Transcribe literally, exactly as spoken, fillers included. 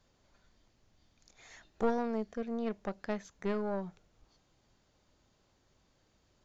полный турнир по ксго